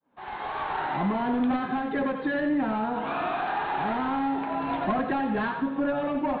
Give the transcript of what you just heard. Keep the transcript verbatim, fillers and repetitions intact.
अमानुल्लाह खान के बच्चे हैं यहाँ, और क्या याकूब वालों को